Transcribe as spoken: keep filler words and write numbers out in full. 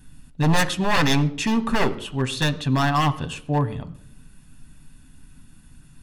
The next morning, two coats were sent to my office for him.